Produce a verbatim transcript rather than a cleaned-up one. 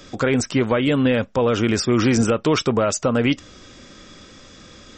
Украинские военные положили свою жизнь за то, чтобы остановить